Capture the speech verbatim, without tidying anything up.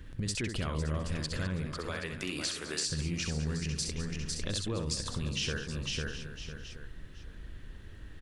Mister Calderon has kindly provided these for this unusual emergency, as well as a clean shirt.